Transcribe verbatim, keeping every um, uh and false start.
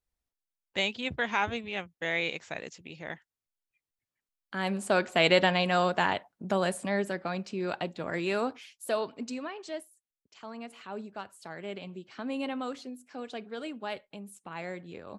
Thank you for having me. I'm very excited to be here. I'm so excited, and I know that the listeners are going to adore you. So do you mind just telling us how you got started in becoming an emotions coach? Like really what inspired you?